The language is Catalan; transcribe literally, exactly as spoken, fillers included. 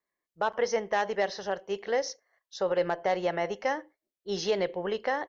Va presentar diversos articles sobre matèria mèdica, higiene pública